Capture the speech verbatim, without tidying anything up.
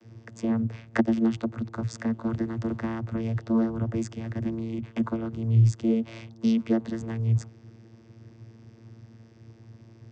Akcja. Katarzyna Sztop-Rutkowska, koordynatorka projektu Europejskiej Akademii Ekologii Miejskiej i Piotr Znaniec,